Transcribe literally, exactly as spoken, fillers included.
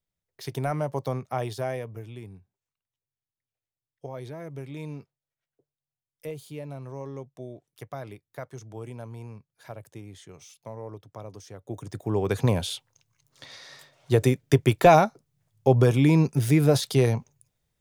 Ξεκινάμε από τον Isaiah Berlin. Ο Isaiah Berlin έχει έναν ρόλο που και πάλι κάποιος μπορεί να μην χαρακτηρίσει ως τον ρόλο του παραδοσιακού κριτικού λογοτεχνίας. Γιατί τυπικά ο Berlin δίδασκε